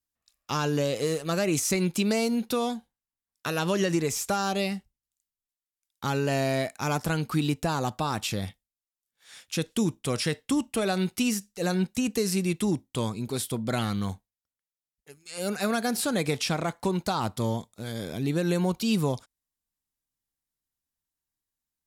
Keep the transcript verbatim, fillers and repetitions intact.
al eh, magari sentimento, alla voglia di restare, al, alla tranquillità, alla pace. C'è tutto, c'è tutto, è l'anti- l'antitesi di tutto in questo brano. È una canzone che ci ha raccontato eh, a livello emotivo